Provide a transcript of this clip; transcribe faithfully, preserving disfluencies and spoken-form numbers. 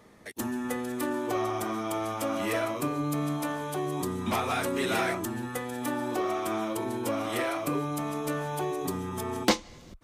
Yeah, my life be like.